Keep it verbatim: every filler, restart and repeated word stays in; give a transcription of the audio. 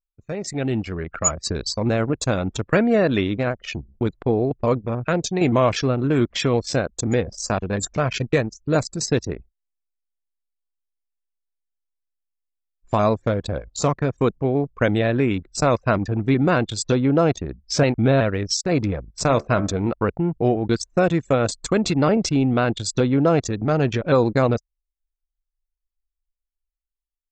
facing an injury crisis on their return to Premier League action, with Paul Pogba, Anthony Martial and Luke Shaw set to miss Saturday's clash against Leicester City. File photo. Soccer Football Premier League, Southampton v Manchester United, Saint Mary's Stadium, Southampton, Britain, August thirty-first, twenty nineteen. Manchester United manager Ole Gunnar